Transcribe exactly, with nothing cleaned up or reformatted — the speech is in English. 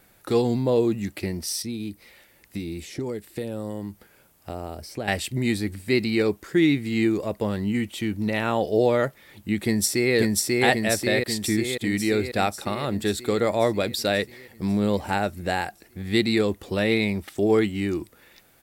go mode, you can see the short film uh, slash music video preview up on YouTube now, or you can see it, can see it at F X two studios dot com. Just go to our website and we'll have that video playing for you.